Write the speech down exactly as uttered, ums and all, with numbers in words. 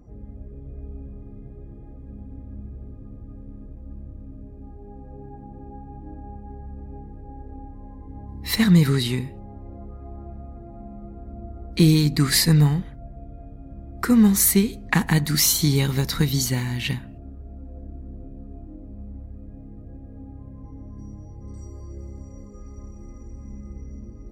Fermez vos yeux et doucement, commencez à adoucir votre visage.